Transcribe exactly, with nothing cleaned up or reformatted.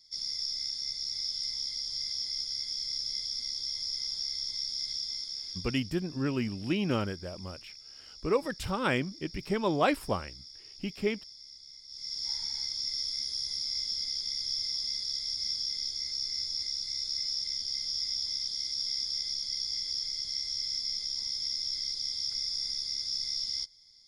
But he didn't really lean on it that much. But over time, it became a lifeline. He came to